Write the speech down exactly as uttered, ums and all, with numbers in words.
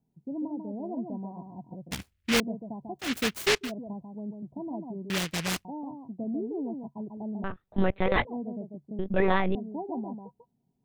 girma da yawan jama'a a Afirka. Lagos ta kasance cibiyar kasuwanci ta Najeriya gaba ɗaya dalilin wasu alƙalma kuma tana ɗaya daga cikin birane goma masu